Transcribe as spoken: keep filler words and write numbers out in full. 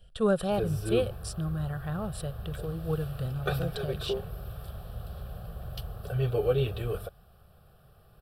To have had him fixed, no matter how effectively, would have been a limitation. Cool. I mean, but what do you do with it?